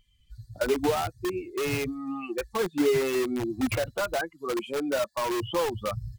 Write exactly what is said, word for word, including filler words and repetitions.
adeguati, e, e poi si è incartata anche con la vicenda Paolo Sousa,